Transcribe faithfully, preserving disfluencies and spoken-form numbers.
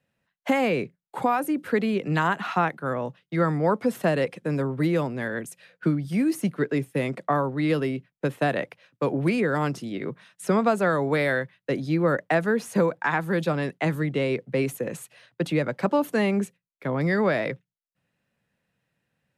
Hey, quasi-pretty, not hot girl, you are more pathetic than the real nerds, who you secretly think are really pathetic. But we are onto you. Some of us are aware that you are ever so average on an everyday basis, but you have a couple of things going your way.